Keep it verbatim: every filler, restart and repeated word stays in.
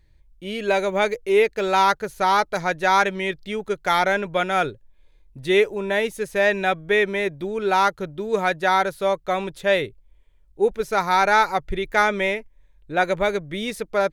ई लगभग एक लाख सात हजार मृत्युक कारण बनल, जे उन्नैस सए नब्बेमे दू लाख दू हजार सँ कम छै। उप सहारा अफ्रीकामे लगभग बीस प्रतिशत